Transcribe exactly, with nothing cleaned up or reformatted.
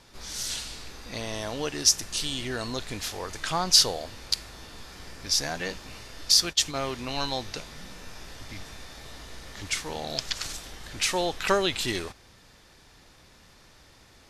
And what is the key here I'm looking for? The console. Is that it? Switch mode, normal, control, control curly Q.